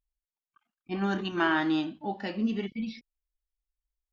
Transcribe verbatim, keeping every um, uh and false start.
E non rimani. Ok, quindi preferisci...